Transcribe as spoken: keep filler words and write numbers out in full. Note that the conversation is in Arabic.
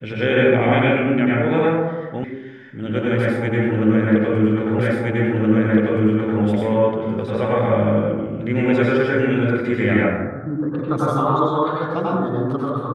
غير عمل يعملوها من غير ما يستفيدوا من غير ما ينتقدوا الكون يستفيدوا من غير ما ينتقدوا الكون مواصلات. بصراحة دي مميزات كتير يعني.